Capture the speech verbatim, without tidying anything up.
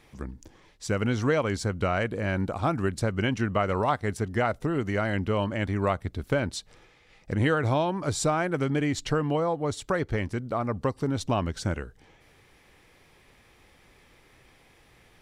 Seven Israelis have died and hundreds have been injured by the rockets that got through the Iron Dome anti-rocket defense. And here at home, a sign of the Mideast turmoil was spray-painted on a Brooklyn Islamic center.